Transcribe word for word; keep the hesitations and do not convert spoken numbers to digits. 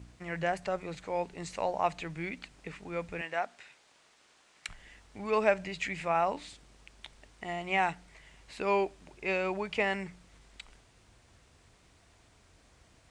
on your desktop. It's called install after boot. If we open it up, we will have these three files, and yeah, so uh, we can